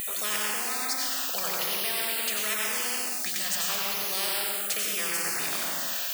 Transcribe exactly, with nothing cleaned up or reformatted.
platforms or email me directly because I would love to hear from you.